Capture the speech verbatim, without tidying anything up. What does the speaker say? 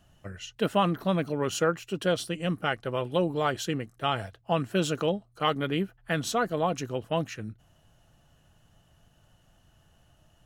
dollars to fund clinical research to test the impact of a low glycemic diet on physical, cognitive, and psychological function.